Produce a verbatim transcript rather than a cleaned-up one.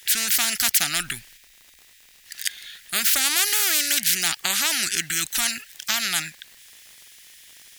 tumfa nkata no do. Mframa no wi no gyina ɔhamu eduekwan anan.